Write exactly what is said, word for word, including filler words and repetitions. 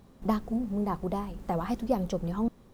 ด่ากูมึงด่ากูได้แต่ว่าให้ทุกอย่างจบในห้อง